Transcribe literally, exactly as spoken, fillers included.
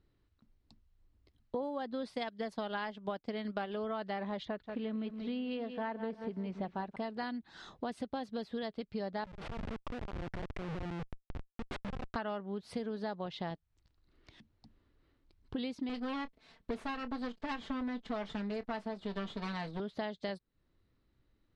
او و دوست عبدالصالح با ترین بلو را در هشتاد کیلومتری غرب سیدنی سفر کردند و سپس به صورت پیاده قرار بود سه روزه باشد. پلیس میگوید پسر بزرگتر شام چهارشنبه پس از جدا شدن از دوستش در